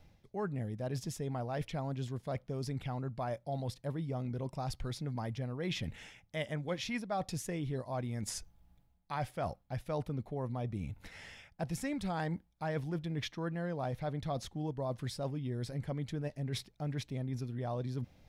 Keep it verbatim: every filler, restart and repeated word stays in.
ordinary. That is to say, my life challenges reflect those encountered by almost every young middle-class person of my generation. And, and what she's about to say here, audience, I felt. I felt in the core of my being. At the same time, I have lived an extraordinary life, having taught school abroad for several years and coming to the understandings of the realities of